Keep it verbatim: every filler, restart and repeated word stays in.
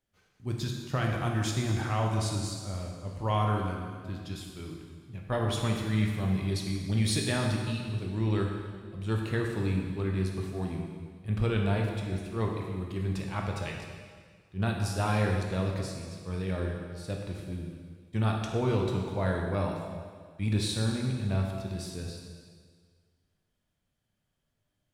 with just trying to understand how this is uh, a broader than just food. Yeah, Proverbs twenty-three from the E S V. When you sit down to eat with a ruler, observe carefully what it is before you, and put a knife to your throat if you were given to appetite. Do not desire his delicacies, for they are deceptive food. Do not toil to acquire wealth. Be discerning enough to desist.